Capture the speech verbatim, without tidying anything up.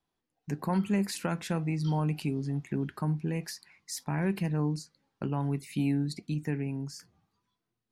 The complex structure of these molecules include complex spiroketals along with fused ether rings.